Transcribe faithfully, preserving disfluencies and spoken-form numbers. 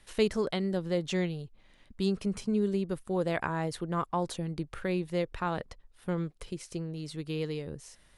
fatal end of their journey, being continually before their eyes, would not alter and deprave their palate from tasting these regalios.